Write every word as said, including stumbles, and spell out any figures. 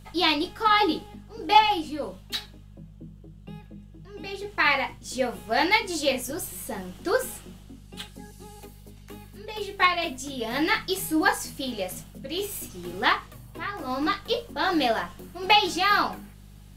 E a Nicole, um beijo! Um beijo para Giovana de Jesus Santos. Um beijo para Diana e suas filhas Priscila, Paloma e Pamela. Um beijão!